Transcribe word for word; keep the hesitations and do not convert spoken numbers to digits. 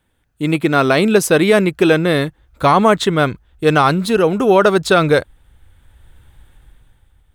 இன்னிக்கு நான் லைன்ல சரியா நிக்கலனு காமாட்சி மேம் என்ன அஞ்சு ரவுண்டு ஓட வச்சாங்க.